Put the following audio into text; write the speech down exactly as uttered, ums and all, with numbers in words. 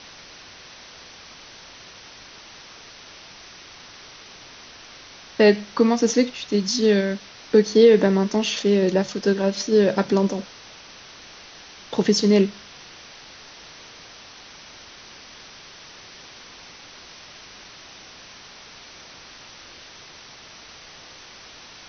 Heu, comment ça se fait que tu t'es dit, heu: «OK, heu, bah, maintenant je fais, heu, de la photographie, heu, à plein temps»? Professionnelle?